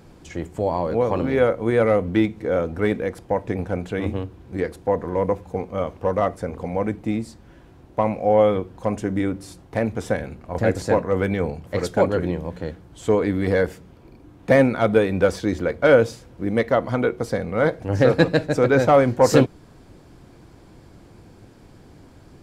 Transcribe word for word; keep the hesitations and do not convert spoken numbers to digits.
three, four hour well, economy? We are, we are a big, uh, great exporting country. Mm-hmm. We export a lot of com uh, products and commodities. Palm oil contributes ten percent of ten percent export revenue for export the country. revenue, okay. So if we have ten other industries like us, we make up one hundred percent, right? so, so that's how important. Sim